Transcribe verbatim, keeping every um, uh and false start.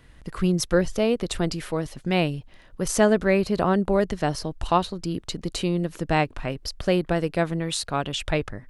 The Queen's birthday, the twenty-fourth of May, was celebrated on board the vessel Pottle Deep to the tune of the bagpipes played by the Governor's Scottish piper.